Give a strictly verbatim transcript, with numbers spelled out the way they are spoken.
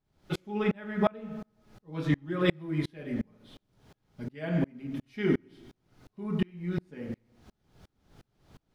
just fooling everybody? Or was he really who he said he was? Again, we need to choose. Who do you think